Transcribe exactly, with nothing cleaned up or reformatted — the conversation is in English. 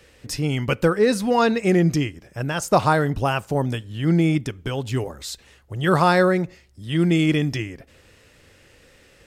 team, but there is one in Indeed, and that's the hiring platform that you need to build yours. When you're hiring, you need Indeed.